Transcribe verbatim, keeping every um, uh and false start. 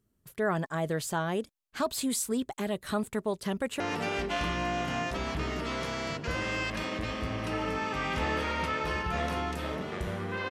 on either side helps you sleep at a comfortable temperature.